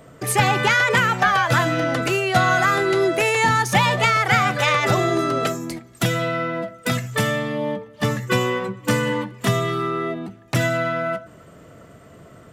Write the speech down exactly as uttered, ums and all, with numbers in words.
Sekä napalan, violantio sekä räkäruut.